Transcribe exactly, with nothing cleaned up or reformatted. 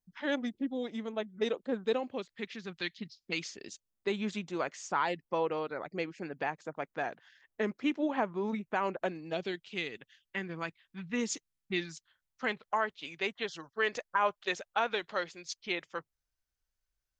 apparently people even like they don't because they don't post pictures of their kids' faces. They usually do like side photos or like maybe from the back, stuff like that. And people have literally found another kid and they're like, this is Prince Archie. They just rent out this other person's kid for